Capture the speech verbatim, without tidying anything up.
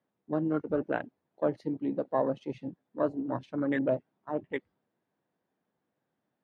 One notable plan, called simply the Power Station, was masterminded by architect